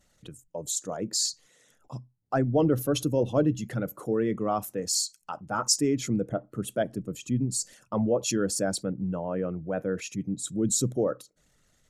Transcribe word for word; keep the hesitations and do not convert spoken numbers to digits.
of, of strikes. I wonder, first of all, how did you kind of choreograph this at that stage from the pe- perspective of students? And what's your assessment now on whether students would support